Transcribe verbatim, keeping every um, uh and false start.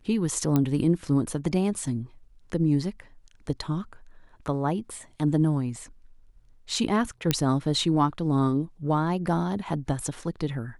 He was still under the influence of the dancing, the music, the talk, the lights, and the noise. She asked herself as she walked along why God had thus afflicted her.